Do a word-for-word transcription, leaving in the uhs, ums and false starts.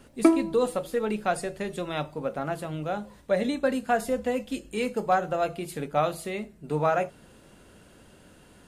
इसकी दो सबसे बड़ी खासियत है जो मैं आपको बताना चाहूंगा। पहली बड़ी खासियत है कि एक बार दवा की छिड़काव से दोबारा